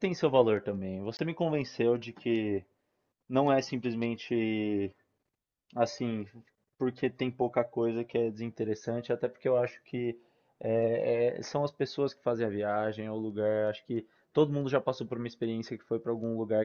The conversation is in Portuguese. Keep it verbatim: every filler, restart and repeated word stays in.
tem seu valor também. Você me convenceu de que não é simplesmente assim, porque tem pouca coisa que é desinteressante, até porque eu acho que é, é, são as pessoas que fazem a viagem, é o lugar. Acho que todo mundo já passou por uma experiência que foi para algum lugar